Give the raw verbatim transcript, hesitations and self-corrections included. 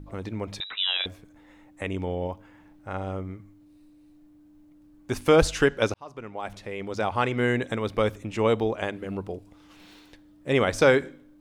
I didn't want to drive anymore. Um, the first trip as a husband and wife team was our honeymoon, and it was both enjoyable and memorable. Anyway, so